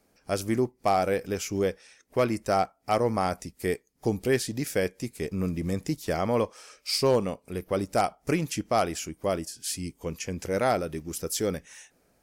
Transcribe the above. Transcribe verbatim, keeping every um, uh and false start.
a sviluppare le sue qualità aromatiche, compresi i difetti che, non dimentichiamolo, sono le qualità principali sui quali si concentrerà la degustazione